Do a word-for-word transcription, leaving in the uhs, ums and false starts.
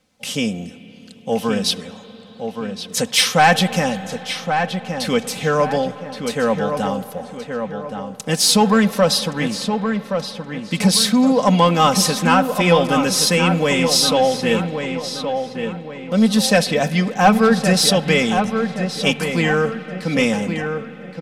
king over king. Israel. Over Israel. It's a tragic end, it's a tragic end to a terrible, to a terrible, terrible downfall. To a terrible downfall. And it's sobering for us to read. It's sobering for us to read. Because who among us has not failed in the same ways Saul did? Let me just ask you: have you ever disobeyed a clear command?